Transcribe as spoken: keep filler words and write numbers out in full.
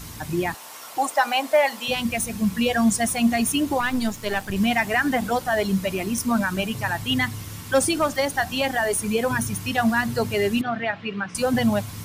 Día, justamente el día en que se cumplieron sesenta y cinco años de la primera gran derrota del imperialismo en América Latina, los hijos de esta tierra decidieron asistir a un acto que devino reafirmación de nuestro